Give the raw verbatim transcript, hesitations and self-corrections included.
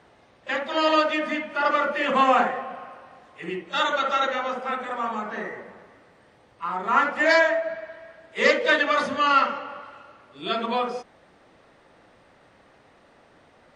ટેકનોલોજીથી તરબરતી હોય એવી તરબતર વ્યવસ્થા કરવા માટે આ રાજ્ય એક જ વર્ષમાં લગભગ